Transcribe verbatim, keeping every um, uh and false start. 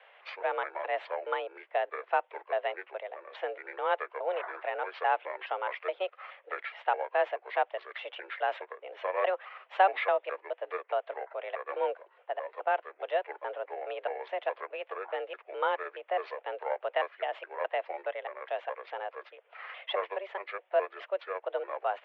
Va maestressa mai mică de faptul că veniturile sunt diminuate, unii dintre noi se află în șomaj tehnic, deci stau acasă cu șaptezeci și cinci la sută din salariu sau și-au pierdut de tot locurile de muncă. Pe de altă parte, bugetul pentru două mii douăzeci a trebuit gândit cu mare viteză pentru a putea fi asigurate fondurile necesare sănătății. Și aș dori să încep discuția cu dumneavoastră